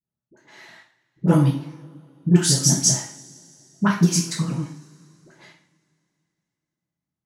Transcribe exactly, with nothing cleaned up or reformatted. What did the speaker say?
Promiň, dusil jsem se. Pak tisíc korun.